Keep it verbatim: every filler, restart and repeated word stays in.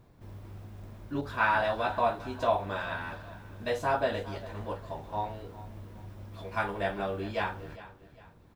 ลูกค้าแล้วว่าตอนที่จองมาได้ทราบรายละเอียดทั้งหมดของห้องของทางโรงแรมเราหรือยัง